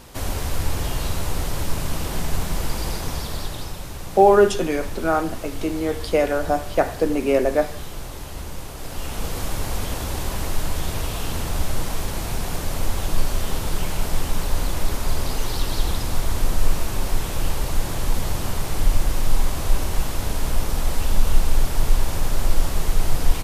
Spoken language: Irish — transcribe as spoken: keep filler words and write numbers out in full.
Órid an Uachtaráin ag dinneoir céileartha ceachtain na Gaeilge.